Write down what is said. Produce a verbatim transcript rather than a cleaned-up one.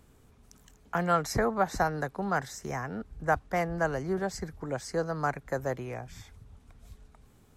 En el seu vessant de comerciant, depèn de la lliure circulació de mercaderies.